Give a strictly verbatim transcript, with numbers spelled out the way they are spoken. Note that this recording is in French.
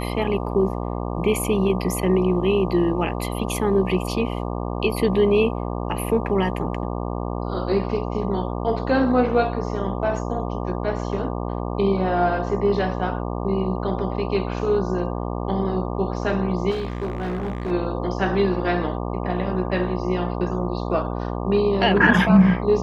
faire les causes, d'essayer de s'améliorer et de, voilà, de se fixer un objectif et se donner à fond pour l'atteindre. Effectivement. En tout cas, moi, je vois que c'est un passe-temps qui te passionne et euh, c'est déjà ça. Mais quand on fait quelque chose en, pour s'amuser, il faut vraiment qu'on s'amuse vraiment. Et tu as l'air de t'amuser en faisant du sport. Mais euh, ah, n'oublie pas, le